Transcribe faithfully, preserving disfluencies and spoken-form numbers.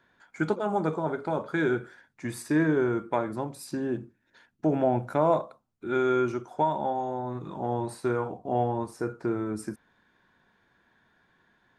Je suis totalement d'accord avec toi. Après, euh, tu sais, euh, par exemple, si pour mon cas, euh, je crois en, en, ce- en cette, euh, cette